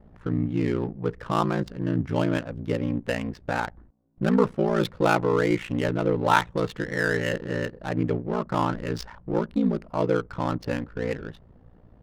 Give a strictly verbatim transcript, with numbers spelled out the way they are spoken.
from you with comments and enjoyment of getting things back. Number four is collaboration. Yet another lackluster area I need to work on is working with other content creators.